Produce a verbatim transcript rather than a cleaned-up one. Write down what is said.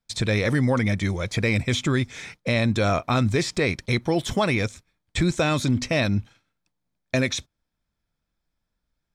today. Every morning I do uh, Today in History. And uh, on this date, April twentieth, two thousand ten, an exp-